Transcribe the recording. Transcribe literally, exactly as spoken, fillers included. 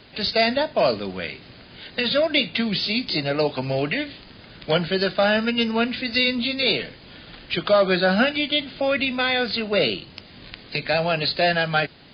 to stand up all the way. There's only two seats in a locomotive, one for the fireman and one for the engineer. Chicago's one hundred forty miles away. Think I want to stand on my